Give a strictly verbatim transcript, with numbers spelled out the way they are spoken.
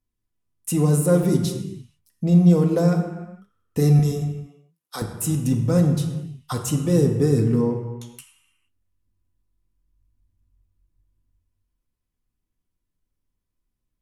Tiwa Savage, Níníọlá, Tẹni àti D'banj àti bẹ́ẹ̀ bẹ́ẹ̀ lọ.